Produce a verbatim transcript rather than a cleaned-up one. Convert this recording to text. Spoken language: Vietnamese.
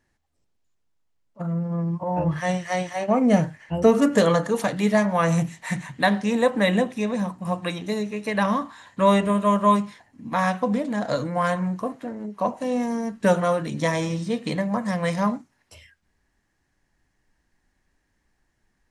Ờ, ồ, Ừ. hay hay hay quá nhờ. Ừ. Tôi cứ tưởng là cứ phải đi ra ngoài đăng ký lớp này lớp kia mới học học được những cái cái cái đó. Rồi rồi rồi rồi bà có biết là ở ngoài có có cái trường nào để dạy cái kỹ năng bán hàng này không?